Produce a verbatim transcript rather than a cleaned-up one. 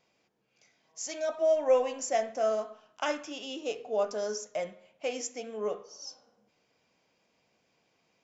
Singapore Rowing Centre, I T E Headquarters and Hastings Roads